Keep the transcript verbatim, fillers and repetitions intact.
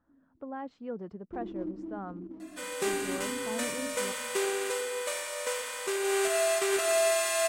The lash yielded to the pressure of his thumb. The door silently